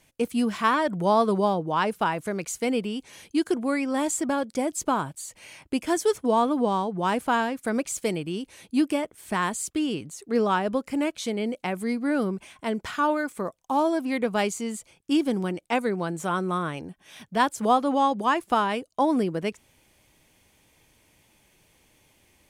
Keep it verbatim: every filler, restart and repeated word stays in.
If you had wall-to-wall Wi-Fi from Xfinity, you could worry less about dead spots. Because with wall-to-wall Wi-Fi from Xfinity, you get fast speeds, reliable connection in every room, and power for all of your devices, even when everyone's online. That's wall-to-wall Wi-Fi only with Xfinity.